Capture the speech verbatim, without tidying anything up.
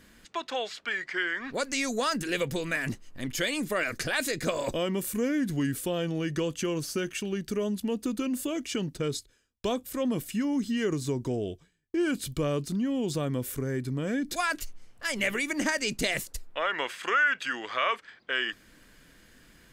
Hospital speaking. What do you want, Liverpool man? I'm training for El Clasico. I'm afraid we finally got your sexually transmitted infection test back from a few years ago. It's bad news, I'm afraid, mate. What? I never even had a test. I'm afraid you have a